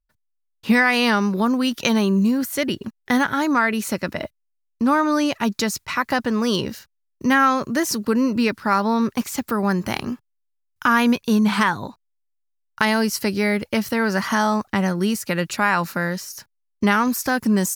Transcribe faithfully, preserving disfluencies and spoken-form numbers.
Here I am, one week in a new city, and I'm already sick of it. Normally, I'd just pack up and leave. Now, this wouldn't be a problem except for one thing. I'm in hell. I always figured if there was a hell, I'd at least get a trial first. Now I'm stuck in this